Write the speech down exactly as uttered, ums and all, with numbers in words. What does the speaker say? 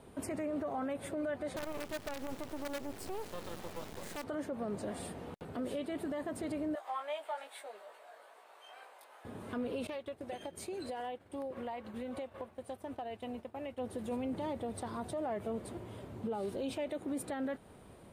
এটা কিন্তু অনেক সুন্দর একটা শাড়ি। এটা প্রাইস একটু বলে দিচ্ছি, সতেরোশো পঞ্চাশ। আমি এটা একটু দেখাচ্ছি, এটা কিন্তু অনেক অনেক সুন্দর। আমি এই শাড়িটা একটু দেখাচ্ছি, যারা একটু লাইট গ্রিন টাইপ করতে চাচ্ছেন তারা এটা নিতে পারেন। এটা হচ্ছে জমিনটা, এটা হচ্ছে আঁচল, আর এটা হচ্ছে ব্লাউজ। এই শাড়িটা খুবই স্ট্যান্ডার্ড